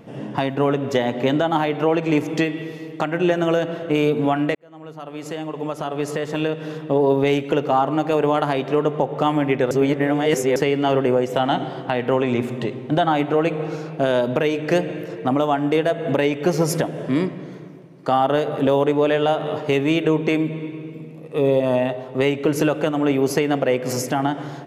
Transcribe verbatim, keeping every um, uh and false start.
Hydraulic Jack. എന്താണ് hydraulic lift? കണ്ടിട്ടില്ലേ നിങ്ങൾ? ഈ വണ്ടി ഒക്കെ നമ്മൾ സർവീസ് ചെയ്യാൻ കൊടുക്കുമ്പോൾ സർവീസ് സ്റ്റേഷനിൽ വെഹിക്കിൾ കാറിനൊക്കെ ഒരുപാട് ഹൈറ്റിലോട്ട് പൊക്കാൻ വേണ്ടിയിട്ട് ചെയ്യുന്ന ഒരു ഡിവൈസാണ് ഹൈഡ്രോളിക് ലിഫ്റ്റ്. എന്താണ് ഹൈഡ്രോളിക് ബ്രേക്ക്? നമ്മൾ വണ്ടിയുടെ ബ്രേക്ക് സിസ്റ്റം, കാറ് ലോറി പോലെയുള്ള ഹെവി ഡ്യൂട്ടി വെഹിക്കിൾസിലൊക്കെ നമ്മൾ യൂസ് ചെയ്യുന്ന ബ്രേക്ക് സിസ്റ്റമാണ്